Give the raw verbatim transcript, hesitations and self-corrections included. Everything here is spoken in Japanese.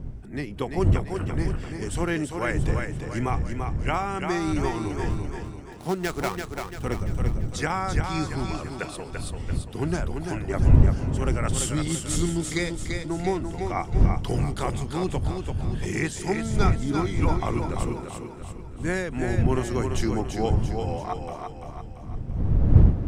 ね、どこんじゃこんじゃね、それに加えて今今ラーメン用のこんにゃくラーメン、それからジャーキー風もあるんだそうです。どんなやろこんにゃく、それからスイーツ向けのもんとかとんかつ風とか、えー、そんないろいろあるんだそうです。でもうものすごい注目を